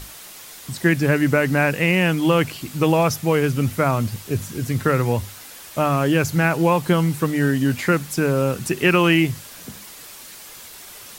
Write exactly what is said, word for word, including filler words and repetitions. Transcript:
It's great to have you back, Matt. And look, the lost boy has been found. It's it's incredible. Uh, yes, Matt, welcome from your, your trip to, to Italy.